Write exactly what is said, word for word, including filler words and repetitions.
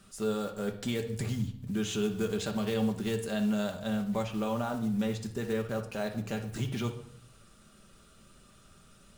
uh, keer drie. Dus uh, de, zeg maar Real Madrid en uh, Barcelona, die het meeste tv-geld krijgen, die krijgen drie keer zo